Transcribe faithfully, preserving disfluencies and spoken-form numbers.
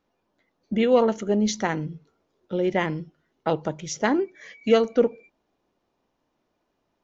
Viu a l'Afganistan, l'Iran, el Pakistan i el Turkmenistan.